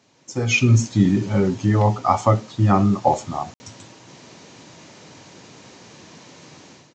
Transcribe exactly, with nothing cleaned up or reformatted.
Sessions, die äh, Georg Afakian aufnahm.